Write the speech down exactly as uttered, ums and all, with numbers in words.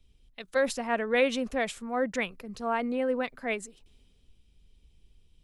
At first I had a raging thirst for more drink until I nearly went crazy.